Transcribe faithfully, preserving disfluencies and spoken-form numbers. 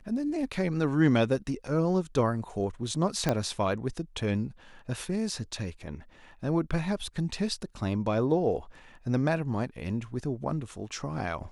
And then there came the rumour that the Earl of Dorincourt was not satisfied with the turn affairs had taken, and would perhaps contest the claim by law, and the matter might end with a wonderful trial.